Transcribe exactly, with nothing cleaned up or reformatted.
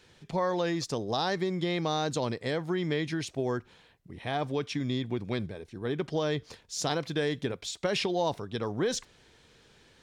Parlays to live in-game odds on every major sport. We have what you need with WynnBET. If you're ready to play, sign up today. Get a special offer. Get a risk